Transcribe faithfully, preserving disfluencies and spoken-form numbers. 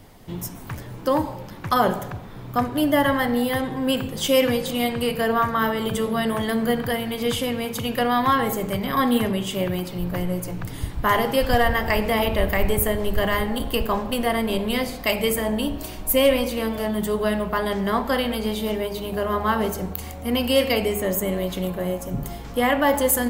તો અર્થ, કંપની દ્વારા નિયમિત શેર વેચણી અંગે કરવામાં આવેલી જોગવાઈનું ઉલ્લંઘન કરીને જે શેર વેચણી કરવામાં આવે છે તેને અનિયમિત શેર વેચણી કહે છે. ભારતીય કરારના કાયદા હેઠળ કાયદેસરની કરારની કે કંપની દ્વારા અન્ય કાયદેસરની શેર વેચણી અંગેનું જોગવાઈનું પાલન ન કરીને જે શેર વેચણી કરવામાં આવે છે તેને ગેરકાયદેસર શેર વેચણી કહે છે. ત્યારબાદ જે